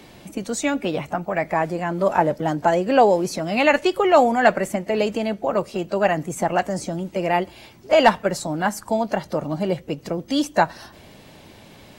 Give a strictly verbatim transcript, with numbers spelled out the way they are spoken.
institución que ya están por acá llegando a la planta de Globovisión. En el artículo uno, la presente ley tiene por objeto garantizar la atención integral de las personas con trastornos del espectro autista.